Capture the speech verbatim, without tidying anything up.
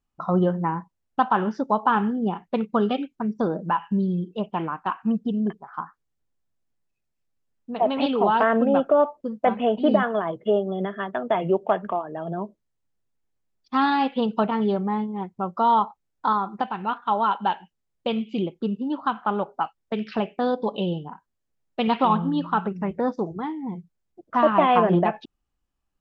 เขาเยอะนะแต่ป่านรู้สึกว่าปามี่อ่ะเป็นคนเล่นคอนเสิร์ตแบบมีเอกลักษณ์อะมีกิมมิคอะค่ะไม่แต่เพลไม่ไม่รู้ว่างของปาล์มคุณแบบนี่ก็คุณเป็นเพลงตั๊กอืม ที่ดังหลายเพลงเลยนะคะตั้งแต่ยุคก่อนๆแล้วเนาะใช่เพลงเขาดังเยอะมากแล้วก็เอ่อแต่ปันว่าเขาอ่ะแบบเป็นศิลปินที่มีความตลกแบบเป็นคาแรคเตอร์ตัวเองอ่ะเป็นนักร้อืองที่มีความเป็นคาแรคเตอมร์สูงมากใช่เข้าใจค่ะเหมือนแบบหรือแบบ